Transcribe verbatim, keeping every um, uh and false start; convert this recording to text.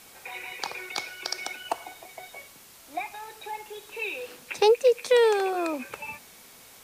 Level twenty-two. twenty-two.